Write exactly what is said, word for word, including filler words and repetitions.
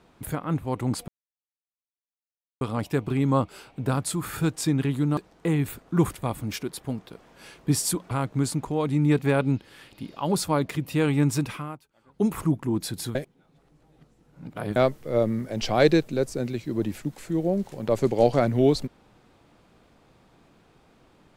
Verantwortungsbereich der Bremer, dazu vierzehn regional, elf Luftwaffenstützpunkte. Bis zu Tag müssen koordiniert werden. Die Auswahlkriterien sind hart, um Fluglotse zu werden. Er ähm, entscheidet letztendlich über die Flugführung und dafür braucht er ein hohes